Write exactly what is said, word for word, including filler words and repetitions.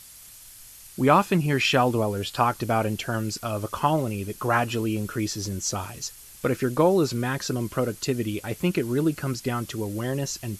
We often hear shell dwellers talked about in terms of a colony that gradually increases in size. But if your goal is maximum productivity, I think it really comes down to awareness and